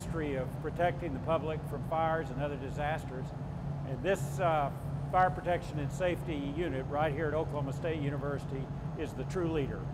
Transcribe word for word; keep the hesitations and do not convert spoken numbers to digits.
history of protecting the public from fires and other disasters. And this uh, Fire Protection and Safety Unit right here at Oklahoma State University is the true leader.